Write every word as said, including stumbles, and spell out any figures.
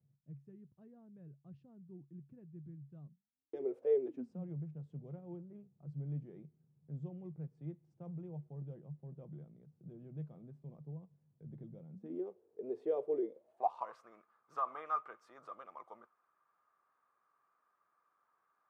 hekk se jibqa' jagħmel għax għandu l-kredibilità. Hemm il-ftehim neċessarju biex nassiguraw li għażmien li ġej inżommu l-prezzijiet stabbli u affordabbli għan-nies. Dik nistgħu nagħtuha dik il-garanzija. In-nies jafu li fl-aħħar snin żammejna l-prezzijiet, żammejna mal-kommit